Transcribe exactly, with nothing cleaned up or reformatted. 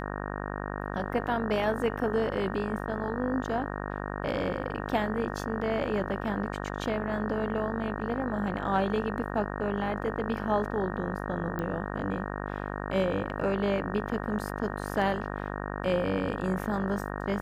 hakikaten beyaz yakalı e, bir insan olunca e, kendi içinde ya da kendi küçük çevrende öyle olmayabilir ama hani aile gibi faktörlerde de bir halt olduğunu sanılıyor. Hani e, öyle bir takım statüsel e, insanda stres